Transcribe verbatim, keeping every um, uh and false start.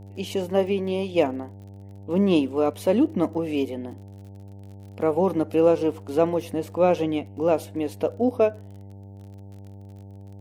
исчезновения Яна. В ней вы абсолютно уверены?» Проворно приложив к замочной скважине глаз вместо уха,